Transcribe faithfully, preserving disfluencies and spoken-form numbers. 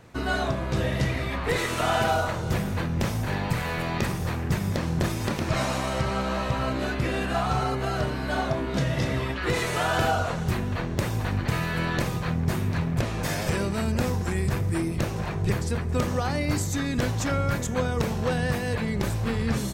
Up the rice in a church where a wedding has been.